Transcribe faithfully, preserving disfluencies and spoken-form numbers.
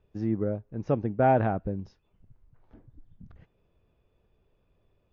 zebra and something bad happens.